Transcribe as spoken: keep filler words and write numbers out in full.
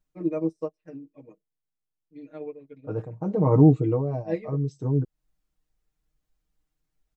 لمس سطح القمر. مين أول راجل ده لمس؟ كان حد معروف اللي هو أيوه. ارمسترونج.